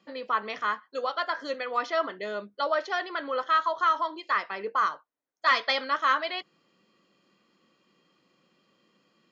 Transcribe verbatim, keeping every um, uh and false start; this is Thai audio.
รีฟันไหมคะหรือว่าก็จะคืนเป็นวอเชอร์เหมือนเดิมแล้ววอเชอร์นี่มันมูลค่าคร่าวๆห้องที่จ่ายไปหรือเปล่าจ่ายเต็มนะคะไม่ได้